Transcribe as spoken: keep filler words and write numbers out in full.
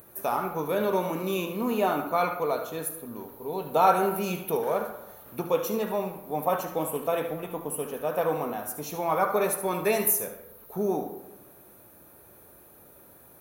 Guvernul României nu ia în calcul acest lucru, dar în viitor, după ce vom, vom face consultare publică cu societatea românească și vom avea corespondență cu